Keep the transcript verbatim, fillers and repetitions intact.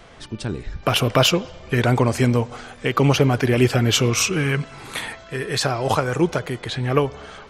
Escúchale. Paso a paso irán conociendo eh, cómo se materializan esos eh, esa hoja de ruta que, que señaló